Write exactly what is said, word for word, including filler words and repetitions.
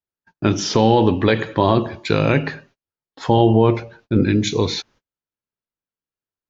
and saw the black mark jerk forward an inch or so.